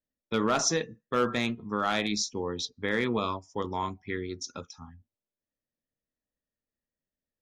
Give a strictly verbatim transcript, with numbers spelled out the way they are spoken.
The russet Burbank variety stores very well for long periods of time.